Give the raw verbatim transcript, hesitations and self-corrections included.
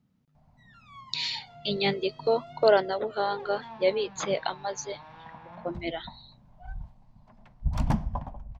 inyandiko koranabuhanga yabitse amaze gukomera